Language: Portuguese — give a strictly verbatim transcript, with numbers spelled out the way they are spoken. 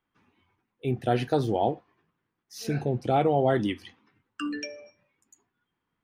Em traje casual, se encontraram ao ar livre.